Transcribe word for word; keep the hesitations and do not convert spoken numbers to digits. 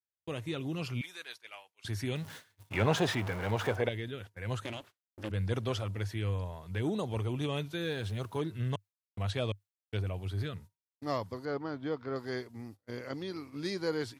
por aquí algunos líderes de la oposición. Yo no sé si tendremos que hacer aquello, esperemos que no, de vender dos al precio de uno, porque últimamente, señor Coll, no demasiado desde la oposición. No, porque además yo creo que eh, a mí líderes